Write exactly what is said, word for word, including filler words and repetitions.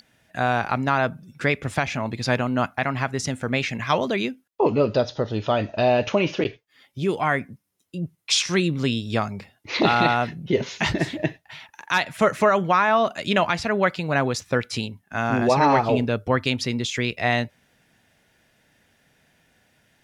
uh, I'm not a great professional because I don't know, I don't have this information. How old are you? Oh, no, that's perfectly fine. Uh, twenty-three. You are extremely young. Uh, yes. I, for, for a while, you know, I started working when I was thirteen. Uh, wow. I started working in the board games industry, and